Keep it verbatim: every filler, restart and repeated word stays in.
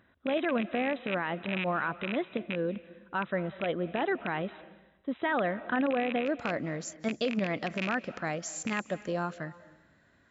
Later, when Ferris arrived in a more optimistic mood, offering a slightly better price, the seller, unaware they were partners and ignorant of the market price, snapped up the offer.